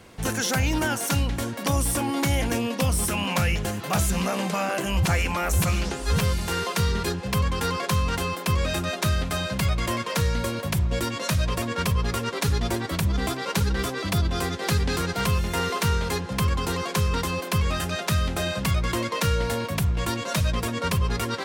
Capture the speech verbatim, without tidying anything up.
Жайнасын, досым менің досым ай, басынан бағың таймасын.